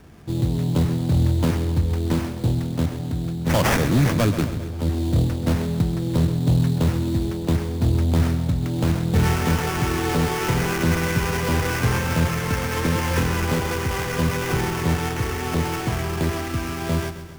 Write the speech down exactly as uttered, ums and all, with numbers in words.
José Luis Balbín.